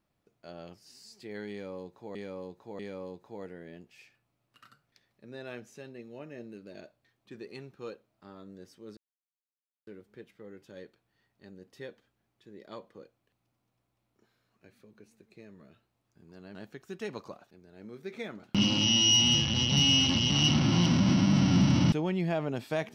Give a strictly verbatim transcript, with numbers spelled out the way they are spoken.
a stereo choreo choreo quarter inch, and then I'm sending one end of that to the input on this Wizard of Pitch prototype and the tip to the output. I focus the camera, and then I fix the tablecloth, and then I move the camera. So when you have an effect